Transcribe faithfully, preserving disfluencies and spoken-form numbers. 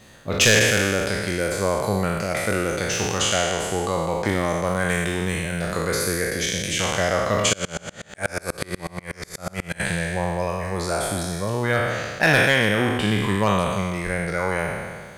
a chat felületek, illetve a kommentár felületek sokasága fog abban a pillanatban elindulni ennek a beszélgetésnek is akár a kapcsolatban. Ez a téma, amihez aztán mindenkinek van valami hozzáfűzni valója. Ennek ennyire úgy tűnik, hogy vannak mindig rendre olyan